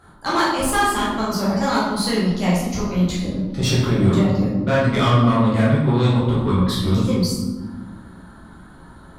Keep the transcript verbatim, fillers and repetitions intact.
Ama esasen bana sorarsan atmosfer ve hikâyesini çok öne çıkarırım. Teşekkür Rica ediyorum. ediyorum. Ben de bir anlamlı gelmek ve olaya nokta koymak istiyorum. Gelir misin?